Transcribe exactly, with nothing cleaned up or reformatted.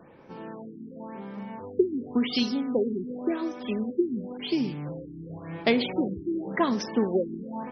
并不是因为你消极厌世，而是告诉我